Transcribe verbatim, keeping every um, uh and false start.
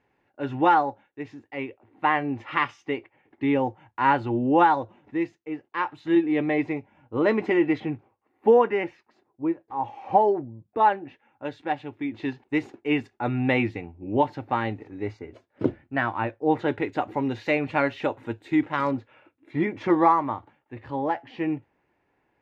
as well. This is a fantastic deal as well. This is absolutely amazing. Limited edition, four discs with a whole bunch of special features. This is amazing. What a find this is. Now, I also picked up from the same charity shop for two pounds Futurama, the collection